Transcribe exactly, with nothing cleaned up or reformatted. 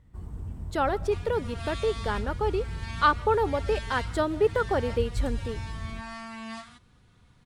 ଚଳଚ୍ଚିତ୍ର ଗୀତଟି ଗାନ କରି ଆପଣ ମୋତେ ଆଚମ୍ବିତ କରିଦେଇଛନ୍ତି।